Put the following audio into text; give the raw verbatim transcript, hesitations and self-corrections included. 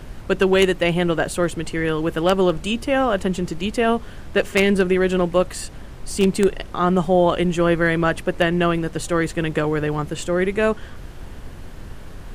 but the way that they handle that source material with a level of detail, attention to detail, that fans of the original books seem to, on the whole, enjoy very much, but then knowing that the story's going to go where they want the story to go.